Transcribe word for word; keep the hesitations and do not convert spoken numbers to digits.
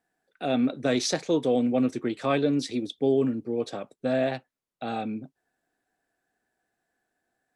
um, they settled on one of the Greek islands. He was born and brought up there. Um,